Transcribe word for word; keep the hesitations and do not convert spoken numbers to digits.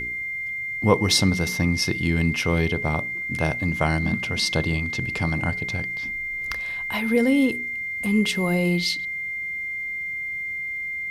what were some of the things that you enjoyed about that environment or studying to become an architect? I really enjoyed